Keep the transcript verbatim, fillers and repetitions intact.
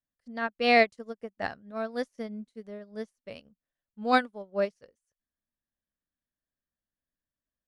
could not bear to look at them, nor listen to their lisping, mournful voices.